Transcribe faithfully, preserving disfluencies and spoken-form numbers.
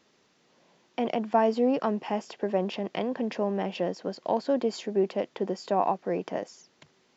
An advisory on pest prevention and control measures was also distributed to the store operators.